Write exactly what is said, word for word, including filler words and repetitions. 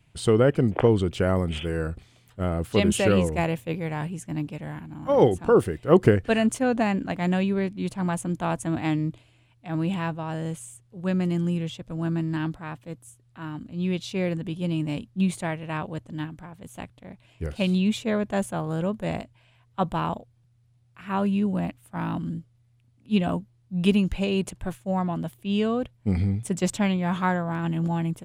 So that can pose a challenge there uh, for Jim the show. Jim said he's got it figured out. He's going to get her on. All oh, that, so. Perfect. Okay. But until then, like I know you were you talking about some thoughts, and and, and we have all this women in leadership and women nonprofits. Um, and you had shared in the beginning that you started out with the nonprofit sector. Yes. Can you share with us a little bit about how you went from, you know, getting paid to perform on the field mm-hmm. to just turning your heart around and wanting to